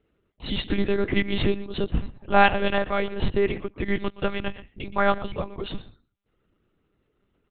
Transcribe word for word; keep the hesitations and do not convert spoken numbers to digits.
siis tuli ta ka krimisündmused, Lääne-Vene erainvesteeringute külmutamine ning majanduslangus.